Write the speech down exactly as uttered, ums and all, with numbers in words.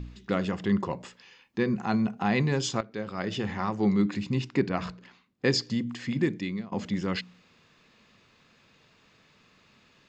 gleich auf den Kopf. Denn an eines hat der reiche Herr womöglich nicht gedacht: Es gibt viele Dinge auf dieser